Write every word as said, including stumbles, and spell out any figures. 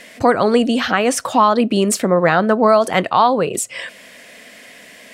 Import only the highest quality beans from around the world and always